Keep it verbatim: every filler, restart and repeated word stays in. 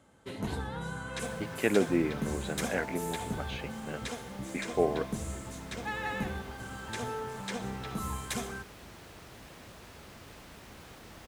Nickelodeon was an early movie machine before